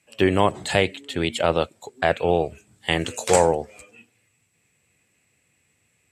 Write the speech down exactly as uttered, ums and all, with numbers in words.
Do not take to each other at all, and quarrel.